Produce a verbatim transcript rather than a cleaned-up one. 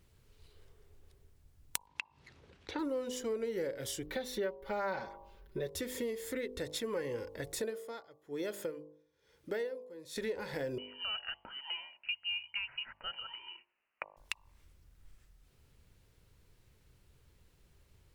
Tano nsuo no yɛ asu kɛseɛ paa na tifi firi Tachiman a ɛtene fa apuoyɛ fam bɛyɛ nkwansiri ahanu.